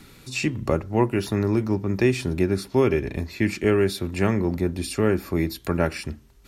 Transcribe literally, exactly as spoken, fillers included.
It's cheap, but workers on illegal plantations get exploited, and huge areas of jungle get destroyed for its production.